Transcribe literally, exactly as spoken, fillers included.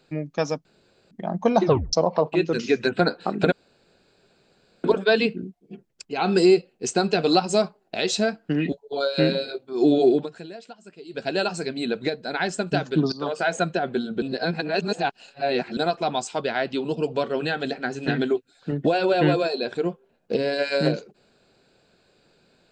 وكذا، يعني كل حاجه جدا بصراحه الحمد جدا لله. جدا. فانا الحمد فانا لله. بقول في بالي يا عم ايه، استمتع باللحظه، عيشها م- و... م- و... وما تخليهاش لحظه كئيبه، خليها لحظه جميله بجد. انا عايز استمتع بال- بالظبط. بالدراسه، عايز استمتع بال... بال... انا أنا عايز مثلا ان انا اطلع مع اصحابي عادي ونخرج بره ونعمل اللي احنا عايزين م- نعمله، م- و و و م- و الى اخره. م- آه،